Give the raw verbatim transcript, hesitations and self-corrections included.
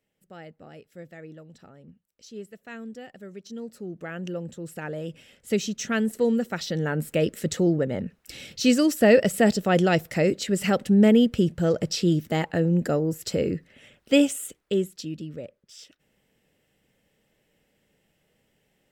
inspired by for a very long time. She is the founder of original tulle brand Long Tulle Sally, so she transformed the fashion landscape for tall women. She's also a certified life coach who has helped many people achieve their own goals too. This is Judy Rich.